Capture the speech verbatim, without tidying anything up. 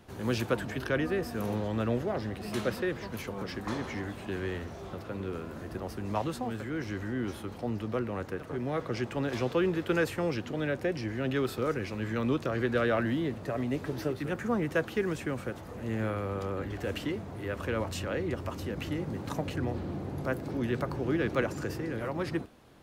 Et moi, j'ai pas tout de suite réalisé. C'est en, en allant voir, j'ai dit mais qu'est-ce qui s'est passé? Et puis je me suis rapproché de lui et puis j'ai vu qu'il avait en train de, était dans une mare de sang. Dans mes yeux, j'ai vu se prendre deux balles dans la tête. Et moi, quand j'ai tourné, j'ai entendu une détonation, j'ai tourné la tête, j'ai vu un gars au sol et j'en ai vu un autre arriver derrière lui et terminer comme ça. Il était bien plus loin, il était à pied le monsieur en fait. Et euh, il était à pied et après l'avoir tiré, il est reparti à pied, mais tranquillement. Pas de coup, il n'est pas couru, il n'avait pas l'air stressé. Alors moi, je l'ai